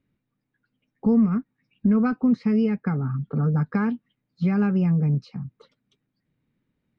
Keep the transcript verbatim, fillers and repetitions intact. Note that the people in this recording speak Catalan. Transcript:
Coma no va aconseguir acabar, però el Dakar ja l'havia enganxat.